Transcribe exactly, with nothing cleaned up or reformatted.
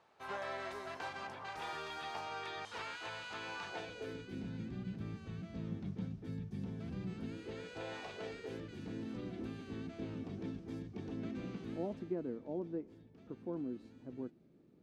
All together, all of the performers have worked